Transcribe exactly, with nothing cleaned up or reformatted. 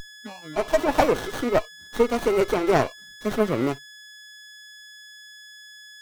哎，他这还有实施的，所以他现在降调了。他说什么呢？